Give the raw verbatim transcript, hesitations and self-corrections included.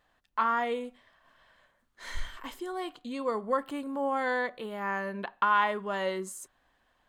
I I feel like you were working more and I was